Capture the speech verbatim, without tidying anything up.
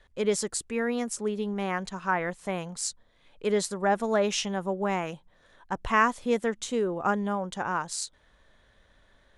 It is experience leading man to higher things. It is the revelation of a way, a path hitherto unknown to us.